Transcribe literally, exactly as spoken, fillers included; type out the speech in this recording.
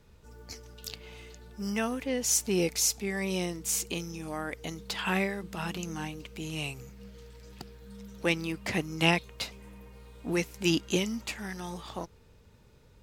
Notice the experience in your entire body, mind, being when you connect with the internal home